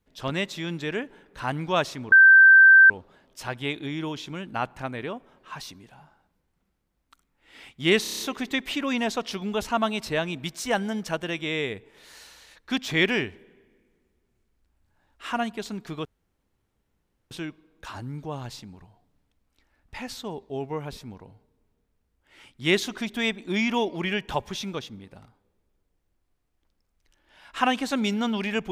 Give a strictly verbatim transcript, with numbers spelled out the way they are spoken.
전에 지은 죄를 간구하심으로 자기의 의로우심을 나타내려 하심이라. 예수 그리스도의 피로 인해서 죽음과 사망의 재앙이 믿지 않는 자들에게 그 죄를 하나님께서는 그것을 간과하심으로, 패스오버 하심으로 예수 그리스도의 의로 우리를 덮으신 것입니다. 하나님께서 믿는 우리를